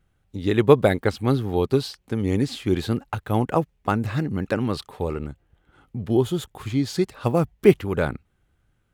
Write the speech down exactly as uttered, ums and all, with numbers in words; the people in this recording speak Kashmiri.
ییٚلہ بہٕ بینکس منٛز ووتس تہٕ میٲنس شُرۍ سنٛد اکاونٹ آو پندہَن منٹن منٛز کھولنہٕ، بہٕ اوسس خوشی سۭتۍ ہوا پیٚٹھۍ وُڈان۔